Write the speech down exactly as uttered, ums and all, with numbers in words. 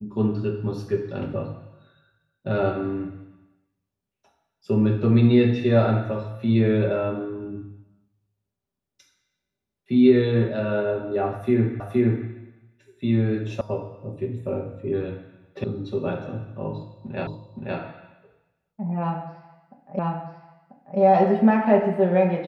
Grundrhythmus gibt einfach. Ähm, somit dominiert hier einfach viel, ähm viel, ähm, ja, viel viel viel auf jeden Fall, viel und so weiter auch, ja, ja. Ja. Ja. Ja, also ich mag halt diese Reggae